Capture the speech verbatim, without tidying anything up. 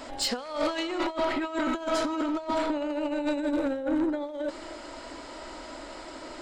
Çalayı bakıyor da turna pınar.